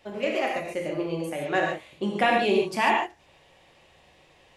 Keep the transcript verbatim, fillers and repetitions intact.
Olvídate hasta que se termine esa llamada. En cambio, en chat,